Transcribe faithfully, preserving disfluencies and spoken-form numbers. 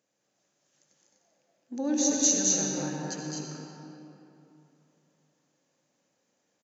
больше чем романтик